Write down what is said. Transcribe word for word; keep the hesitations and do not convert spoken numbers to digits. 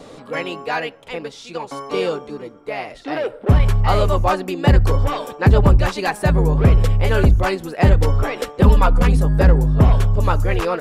Granny got a cane, but she gon' still do the dash. Ay. All of her bars would be medical. Not just one gun, she got several. Ain't know these brownies was edible. Then with my granny so federal. Put my granny on